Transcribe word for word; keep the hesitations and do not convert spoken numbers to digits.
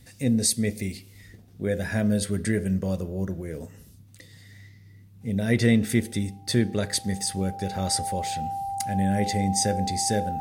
in the smithy where the hammers were driven by the water wheel. In eighteen fifty, two blacksmiths worked at Hasselfossen, and in eighteen seventy-seven,